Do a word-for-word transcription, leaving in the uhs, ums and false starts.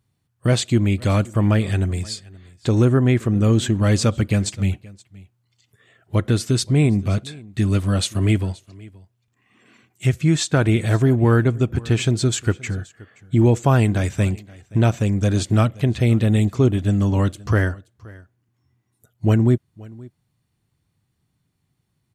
Rescue me, God, from my enemies. Deliver me from those who rise up against me. What does this mean but, deliver us from evil? If you study every word of the petitions of Scripture, you will find, I think, nothing that is not contained and included in the Lord's Prayer. When we